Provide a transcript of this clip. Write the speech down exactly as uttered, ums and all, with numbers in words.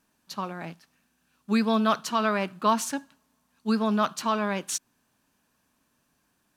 tolerate. We will not tolerate gossip. We will not tolerate